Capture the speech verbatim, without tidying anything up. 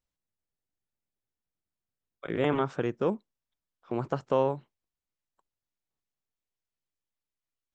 Muy bien, Mafer, ¿y tú? ¿Cómo estás todo?